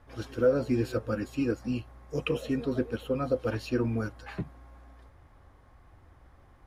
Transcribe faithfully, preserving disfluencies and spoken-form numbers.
secuestradas y desaparecidas y otros cientos de personas aparecieron muertas.